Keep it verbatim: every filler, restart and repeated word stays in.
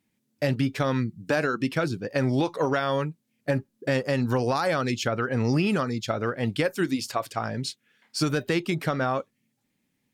and become better because of it, and look around and, and, and rely on each other and lean on each other and get through these tough times so that they can come out